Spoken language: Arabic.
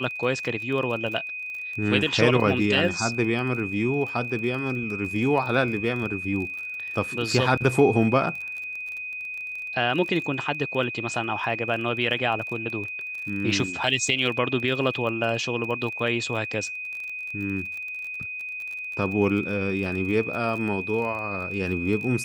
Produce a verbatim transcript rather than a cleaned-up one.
لك كويس كريفيور ولا لا. امم فضل شغل حلوة دي، يعني ممتاز. حد بيعمل ريفيو وحد بيعمل ريفيو على اللي بيعمل ريفيو. طب في بالظبط. حد فوقهم بقى؟ آه ممكن يكون حد كواليتي مثلا او حاجه بقى، ان هو بيراجع على كل دول، بيشوف امم هل السينيور برضو بيغلط ولا شغله برضو كويس وهكذا. امم طب وال آه، يعني بيبقى موضوع، يعني بيبقوا